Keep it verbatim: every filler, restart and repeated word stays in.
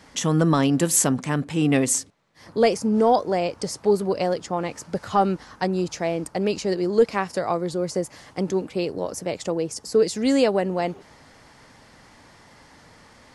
on the mind of some campaigners. Let's not let disposable electronics become a new trend and make sure that we look after our resources and don't create lots of extra waste. So it's really a win-win.